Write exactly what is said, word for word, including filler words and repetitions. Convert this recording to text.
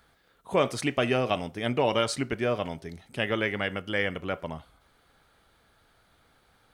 Skönt att slippa göra någonting. En dag där jag sluppit göra någonting kan jag gå och lägga mig med ett leende på läpparna.